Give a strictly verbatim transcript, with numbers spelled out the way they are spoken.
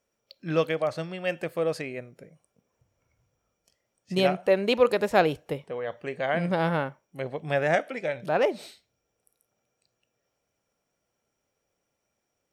Lo que pasó en mi mente fue lo siguiente. Si Ni la... entendí por qué te saliste. Te voy a explicar. Ajá. ¿Me, me dejas explicar? Dale.